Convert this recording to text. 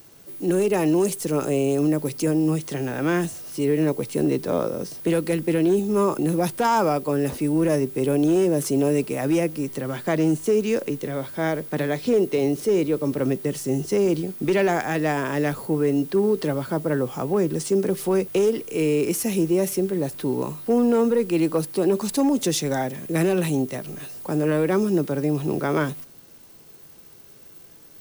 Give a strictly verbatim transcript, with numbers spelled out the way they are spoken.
No era nuestro, eh, una cuestión nuestra nada más, sino era una cuestión de todos. Pero que el peronismo no bastaba con la figura de Perón y Eva, sino de que había que trabajar en serio y trabajar para la gente en serio, comprometerse en serio. Ver a la, a la, a la juventud trabajar para los abuelos. Siempre fue él, eh, esas ideas siempre las tuvo. Fue un hombre que le costó, nos costó mucho llegar, ganar las internas. Cuando lo logramos no perdimos nunca más.